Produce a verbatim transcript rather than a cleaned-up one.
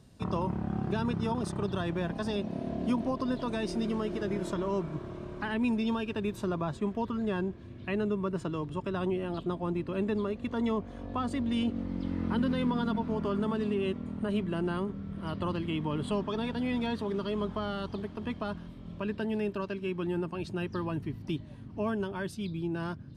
ito gamit yung screwdriver, kasi yung putol nito guys hindi nyo makikita dito sa loob. I mean hindi nyo makikita dito sa labas. Yung putol nyan ay nandun banda sa loob, so kailangan nyo iangat ng konti dito, and then makikita nyo possibly andun na yung mga napuputol na maliliit na hibla ng uh, throttle cable. So pag nakita nyo yun guys, huwag na kayong magpatumpik-tumpik pa, palitan nyo na yung throttle cable nyo na pang Sniper one fifty or ng R C B na